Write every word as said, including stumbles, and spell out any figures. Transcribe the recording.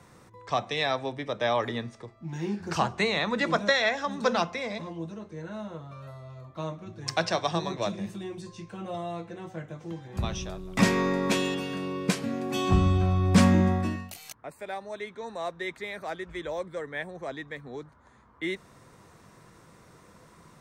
खाते हैं आप, वो भी पता है ऑडियंस को। नहीं खाते हैं, मुझे पता है, हम बनाते हैं। हम उधर होते हैं ना, काम पे होते हैं। अच्छा, वहाँ मंगवाते हैं। फ्लेम से चिकन आके ना फैटअप हो गए माशाल्लाह। अस्सलामुअलैकुम, आप देख रहे हैं खालिद व्लॉग्स और मैं हूँ खालिद महमूद। ईद